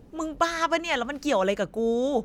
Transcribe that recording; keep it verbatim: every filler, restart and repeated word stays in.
มึงบ้าปะเนี่ยแล้วมันเกี่ยวอะไรกับกู